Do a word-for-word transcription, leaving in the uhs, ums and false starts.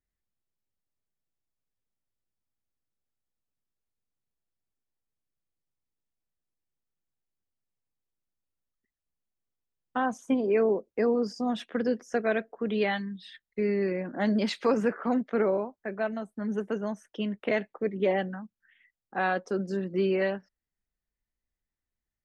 Ah, sim, eu, eu uso uns produtos agora coreanos que a minha esposa comprou. Agora nós estamos a fazer um skincare coreano, ah, todos os dias.